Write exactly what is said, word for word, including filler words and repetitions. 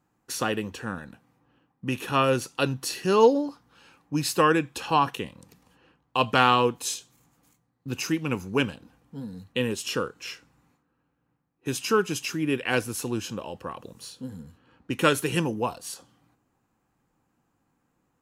exciting turn. Because until we started talking about the treatment of women hmm. in his church, his church is treated as the solution to all problems. Hmm. Because to him it was.